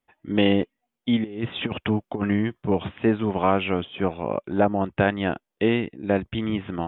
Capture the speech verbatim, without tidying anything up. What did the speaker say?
Mais il est surtout connu pour ses ouvrages sur la montagne et l'alpinisme.